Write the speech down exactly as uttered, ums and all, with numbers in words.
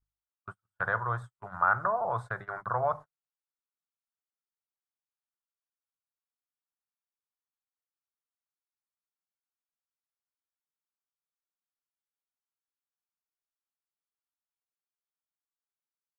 ¿Cerebro es humano o sería un robot?